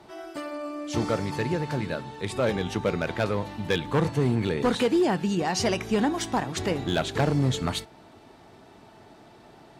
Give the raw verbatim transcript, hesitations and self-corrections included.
Su carnicería de calidad está en el supermercado del Corte Inglés. Porque día a día seleccionamos para usted las carnes más